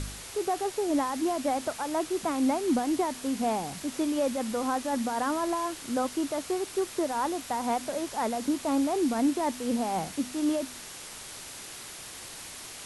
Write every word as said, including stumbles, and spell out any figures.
अगर से हिला दिया जाए तो अलग ही टाइमलाइन बन जाती है। इसीलिए जब दो हज़ार बारह वाला लॉकी तस्वीर चुप चुरा लेता है तो एक अलग ही टाइमलाइन बन जाती है। इसीलिए